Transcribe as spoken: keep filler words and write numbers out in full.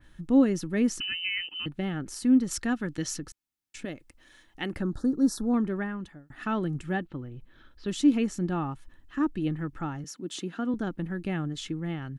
Boys racing in advance soon discovered this successful trick and completely swarmed around her, howling dreadfully, so she hastened off, happy in her prize, which she huddled up in her gown as she ran.